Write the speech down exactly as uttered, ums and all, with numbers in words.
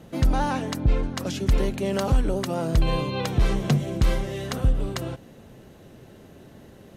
Cause you've taken all over me.